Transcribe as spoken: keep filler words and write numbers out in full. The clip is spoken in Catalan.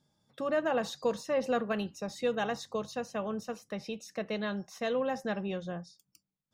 L'estructura de l'escorça és l'organització de l'escorça segons els teixits que tenen cèl·lules nervioses.